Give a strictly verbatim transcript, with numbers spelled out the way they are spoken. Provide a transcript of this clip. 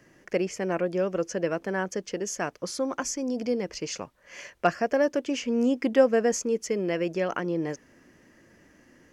který se narodil v roce devatenáct set šedesát osm, asi nikdy nepřišlo. Pachatele totiž nikdo ve vesnici neviděl ani neznal.